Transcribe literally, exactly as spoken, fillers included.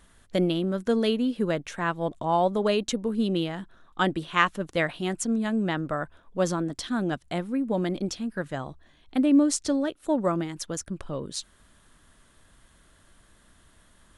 The name of the lady who had traveled all the way to Bohemia on behalf of their handsome young member was on the tongue of every woman in Tankerville, and a most delightful romance was composed.